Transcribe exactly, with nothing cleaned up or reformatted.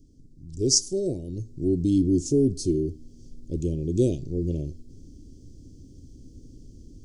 this form will be referred to again and again. We're going to